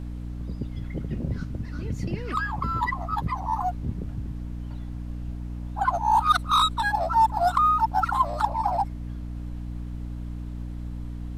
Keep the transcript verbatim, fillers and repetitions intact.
He's here.